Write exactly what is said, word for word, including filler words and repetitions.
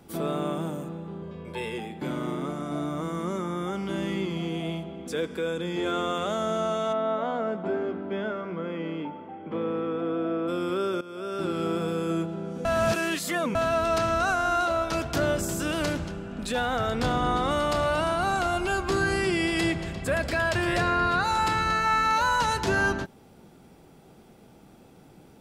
बेगानै चक्कर याद प्यामै ब अर्शमावतस जानान बुई चक्कर